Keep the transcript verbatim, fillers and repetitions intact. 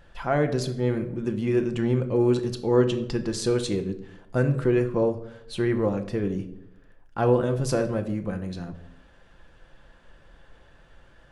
entire disagreement with the view that the dream owes its origin to dissociated, uncritical cerebral activity. I will emphasize my view by an example.